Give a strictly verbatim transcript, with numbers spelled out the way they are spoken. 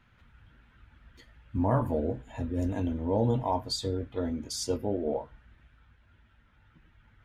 Marvell had been an enrollment officer during the Civil War.